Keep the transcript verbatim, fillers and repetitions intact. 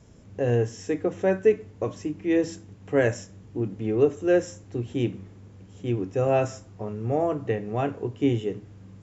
a sycophantic obsequious press would be worthless to him he would tell us on more than one occasion